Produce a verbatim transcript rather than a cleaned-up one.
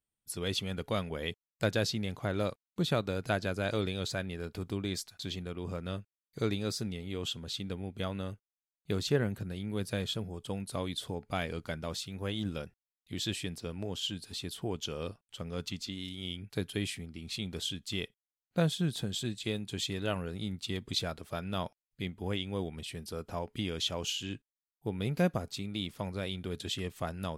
紫微星院的冠维，大家新年快乐！不晓得大家在二零二三年的 To Do List 执行的如何呢？二零二四年又有什么新的目标呢？有些人可能因为在生活中遭遇挫败而感到心灰意冷，于是选择漠视这些挫折，转而汲汲营营在追寻灵性的世界。但是尘世间这些让人应接不暇的烦恼，并不会因为我们选择逃避而消失。我们应该把精力放在应对这些烦恼